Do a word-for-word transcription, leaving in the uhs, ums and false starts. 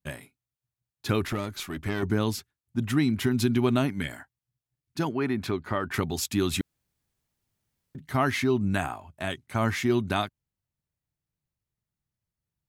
Hey, tow trucks, repair bills, the dream turns into a nightmare. Don't wait until car trouble steals your CarShield now at car shield dot com.